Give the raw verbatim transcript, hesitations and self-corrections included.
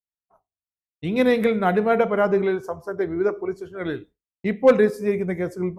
ഇങ്ങനെയെങ്കിൽ നടിമാരുടെ പരാതികളിൽ സംസ്ഥാനത്തെ വിവിധ പോലീസ് സ്റ്റേഷനുകളിൽ ഇപ്പോൾ രജിസ്റ്റർ ചെയ്തിരിക്കുന്ന കേസുകൾ